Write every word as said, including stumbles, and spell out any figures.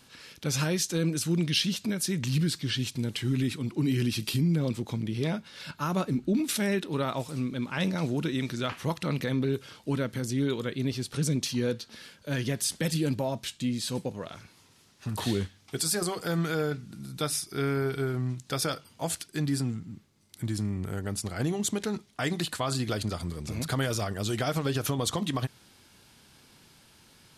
Das heißt, es wurden Geschichten erzählt, Liebesgeschichten natürlich und uneheliche Kinder und wo kommen die her. Aber im Umfeld oder auch im, im Eingang wurde eben gesagt, Procter und Gamble oder Persil oder ähnliches präsentiert. Äh, jetzt Betty and Bob, die Soap Opera. Hm, cool. Jetzt ist ja so, ähm, äh, dass, äh, dass ja oft in diesen in diesen äh, ganzen Reinigungsmitteln eigentlich quasi die gleichen Sachen drin sind. Mhm. Das kann man ja sagen. Also egal von welcher Firma es kommt, die machen